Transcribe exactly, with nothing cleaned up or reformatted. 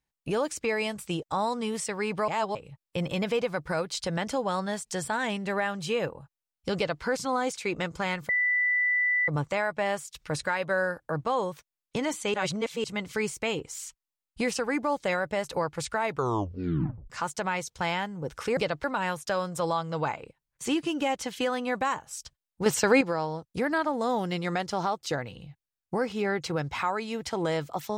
You'll experience the all-new Cerebral, an innovative approach to mental wellness designed around you. You'll get a personalized treatment plan from a therapist, prescriber, or both in a safe, engagement-free space. Your Cerebral therapist or prescriber customized plan with clear get-up milestones along the way, so you can get to feeling your best. With Cerebral, you're not alone in your mental health journey. We're here to empower you to live a full